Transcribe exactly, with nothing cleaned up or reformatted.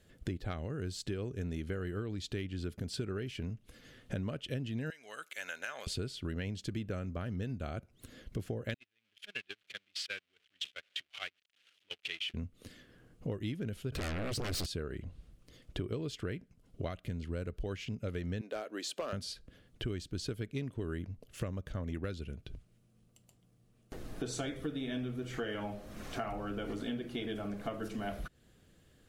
The tower is still in the very early stages of consideration, and much engineering work and analysis remains to be done by MnDOT before anything definitive can be said with respect to height, location, or even if the tower is necessary. To illustrate, Watkins read a portion of a MnDOT response to a specific inquiry from a county resident. The site for the end of the trail tower that was indicated on the coverage map